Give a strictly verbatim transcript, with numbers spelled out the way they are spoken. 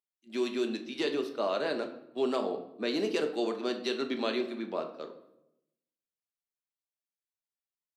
جو جو نتیجہ جو اس کا آ رہا ہے نا وہ نہ ہو. میں یہ نہیں کہہ رہا کووڈ، میں جنرل بیماریوں کی بھی بات کر رہا ہوں.